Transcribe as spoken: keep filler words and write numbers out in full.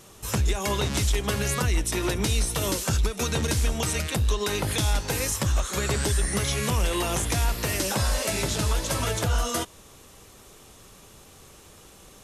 Я голий дівчий, мене знає ціле місто. Ми будем в ритмі музики колихатись, а хвилі будуть наші ноги ласкати. Ай, чама, чама, чала.